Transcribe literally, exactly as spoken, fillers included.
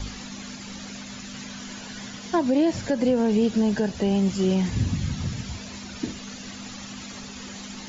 Обрезка древовидной гортензии.